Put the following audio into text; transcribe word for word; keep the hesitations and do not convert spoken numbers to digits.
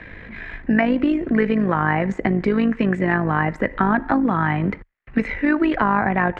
Maybe living lives and doing things in our lives that aren't aligned with who we are at our